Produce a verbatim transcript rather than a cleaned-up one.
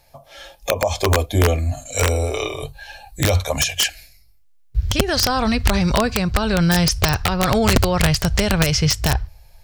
tapahtumatyön jatkamiseksi. Kiitos Aaron Ibrahim oikein paljon näistä aivan uunituoreista terveisistä